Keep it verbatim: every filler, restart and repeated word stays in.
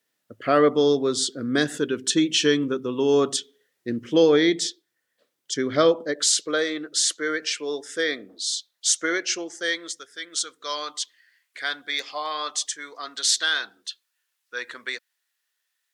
A parable was a method of teaching that the Lord employed to help explain spiritual things. Spiritual things, the things of God, can be hard to understand. They can be